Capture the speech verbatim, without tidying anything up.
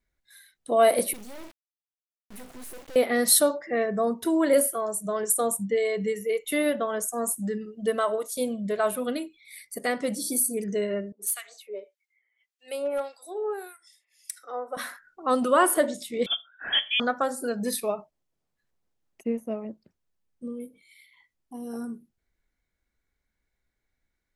pour euh, étudier. Du coup, c'était un choc euh, dans tous les sens, dans le sens des, des études, dans le sens de, de ma routine de la journée. C'était un peu difficile de, de s'habituer. Mais en gros, euh, on va, on doit s'habituer. On n'a pas de choix. C'est ça, oui. Oui. Euh,